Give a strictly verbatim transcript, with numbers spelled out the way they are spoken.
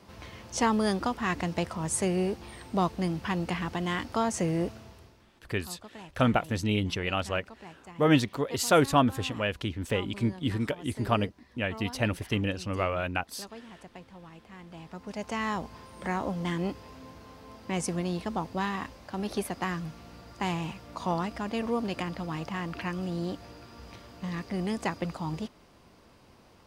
ชาวเมืองก็พากันไปขอซื้อบอกหนึ่งพันกหาปณะก็ซื้อ Because coming back from this knee injury, and I was like, rowing's a great, it's so time efficient way of keeping fit. You can you can you can kind of you know do ten or fifteen minutes on a rower, and that's. แล้วก็อยากจะไปถวายทานแด่พระพุทธเจ้าพระองค์นั้นนายศิวณีก็บอกว่าเขาไม่คิดสตางค์แต่ขอให้เขาได้ร่วมในการถวายทานครั้งนี้นะคะคือเนื่องจากเป็นของที่